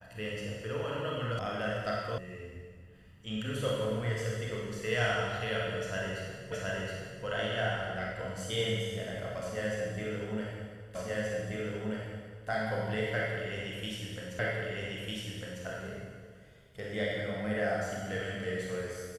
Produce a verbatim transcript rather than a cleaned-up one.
creencias. Pero bueno, uno no habla de estas cosas, eh, incluso por muy escéptico que sea, llega a pensar eso, pensar eso. Por ahí la, la conciencia, la capacidad de sentir de uno, la capacidad de sentir de uno es tan compleja que es difícil pensar, que es difícil pensar que, que el día que uno muera simplemente eso es.